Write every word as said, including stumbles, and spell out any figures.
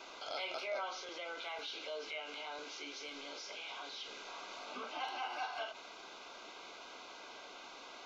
And Carol says every time she goes downtown and sees him, he'll say, how's your mom?